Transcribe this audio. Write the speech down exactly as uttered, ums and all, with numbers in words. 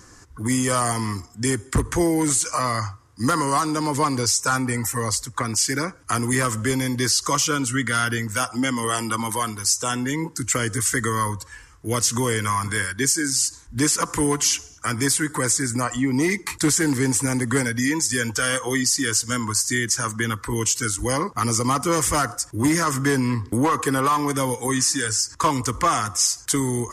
we um, they propose a memorandum of understanding for us to consider, and we have been in discussions regarding that memorandum of understanding to try to figure out what's going on there. This is this approach and this request is not unique to Saint Vincent and the Grenadines. The entire O E C S member states have been approached as well. And as a matter of fact, we have been working along with our O E C S counterparts to